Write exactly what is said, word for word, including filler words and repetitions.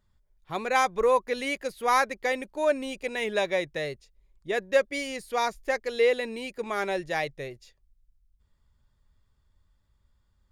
हमरा ब्रोकलीक स्वाद कनिको नीक नहि लगैत अछि यद्यपि ई स्वास्थ्यक लेल नीक मानल जाइत अछि।